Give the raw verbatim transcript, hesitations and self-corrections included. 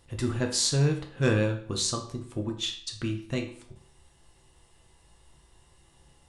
and to have served her was something for which to be thankful.